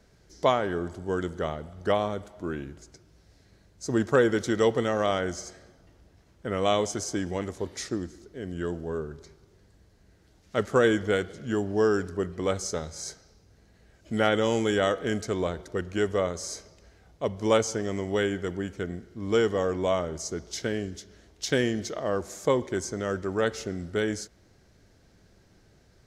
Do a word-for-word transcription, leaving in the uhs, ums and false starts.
inspired Word of God, God-breathed. So we pray that you'd open our eyes and allow us to see wonderful truth in your Word. I pray that your Word would bless us, not only our intellect, but give us a blessing on the way that we can live our lives, that change, change our focus and our direction based